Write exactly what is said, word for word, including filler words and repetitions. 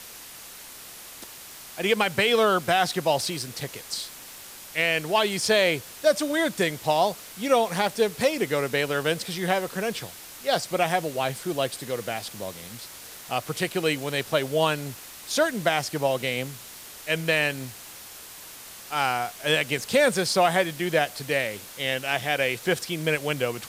I had to get my Baylor basketball season tickets. And while you say, that's a weird thing, Paul, you don't have to pay to go to Baylor events because you have a credential. Yes, but I have a wife who likes to go to basketball games, uh, particularly when they play one certain basketball game and then uh, against Kansas. So I had to do that today. And I had a fifteen minute window between